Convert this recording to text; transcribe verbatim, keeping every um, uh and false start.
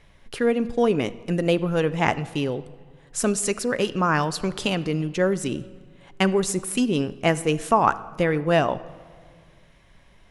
secured employment in the neighborhood of Haddonfield, some six or eight miles from Camden, New Jersey, and were succeeding, as they thought, very well.